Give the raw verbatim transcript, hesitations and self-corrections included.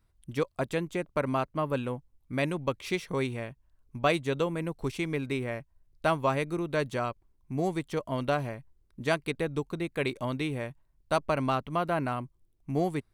ਜੋ ਅਚਨਚੇਤ ਪਰਮਾਤਮਾ ਵੱਲੋਂ ਮੈਨੂੰ ਬਖਸ਼ਿਸ਼ ਹੋਈ ਹੈ ਬਈ ਜਦੋਂ ਮੈਨੂੰ ਖੁਸ਼ੀ ਮਿਲਦੀ ਹੈ ਤਾਂ ਵਾਹਿਗੁਰੂ ਦਾ ਜਾਪ ਮੂੰਹ ਵਿੱਚੋਂ ਆਉਂਦਾ ਹੈ ਜਾਂ ਕਿਤੇ ਦੁੱਖ ਦੀ ਘੜੀ ਆਉਂਦੀ ਹੈ ਤਾਂ ਪਰਮਾਤਮਾ ਦਾ ਨਾਮ ਮੂੰਹ ਵਿੱਚ